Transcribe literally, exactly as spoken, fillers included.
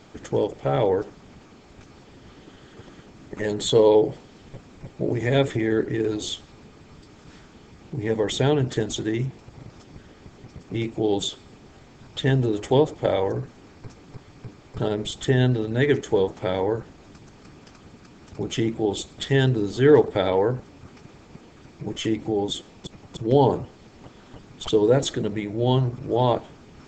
twelve power. And so what we have here is we have our sound intensity equals ten to the twelfth power times ten to the negative twelve power, which equals ten to the zero power, which equals one. So that's going to be one watt